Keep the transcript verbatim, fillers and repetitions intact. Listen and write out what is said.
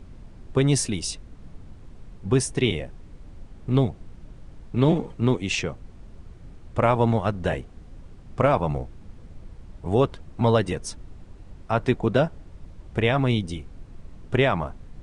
Понеслись. Быстрее. Ну. Ну, ну еще. Правому отдай. Правому. Вот, молодец. А ты куда? Прямо иди. Прямо.